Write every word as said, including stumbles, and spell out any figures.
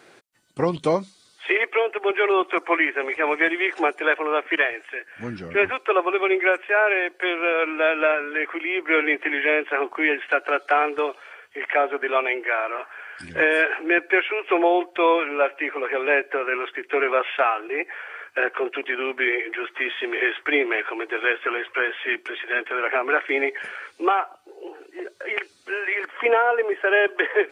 Pronto? Sì, pronto, buongiorno dottor Polito, mi chiamo Gary Wickman, telefono da Firenze. Buongiorno. Prima di tutto la volevo ringraziare per la, la, l'equilibrio e l'intelligenza con cui sta trattando il caso di Ilona Englaro. Eh, mi è piaciuto molto l'articolo che ho letto dello scrittore Vassalli, eh, con tutti i dubbi giustissimi che esprime, come del resto l'ha espressi il Presidente della Camera Fini, ma il, il finale mi sarebbe